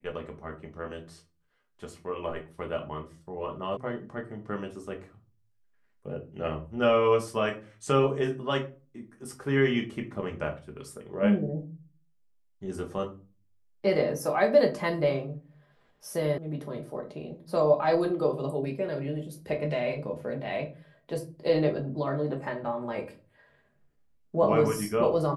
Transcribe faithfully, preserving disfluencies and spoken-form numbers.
get like a parking permit just for like for that month or whatnot. Park, parking permits is like, but no, no, it's like, so it like, it's clear you keep coming back to this thing, right? Mm-hmm. Is it fun? It is. So I've been attending since maybe twenty fourteen. So I wouldn't go for the whole weekend. I would usually just pick a day and go for a day. Just, and it would largely depend on like what Why was would you go? what was on